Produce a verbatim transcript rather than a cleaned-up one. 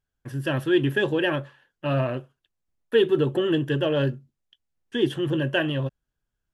是这样，所以你肺活量，呃，肺部的功能得到了最充分的锻炼。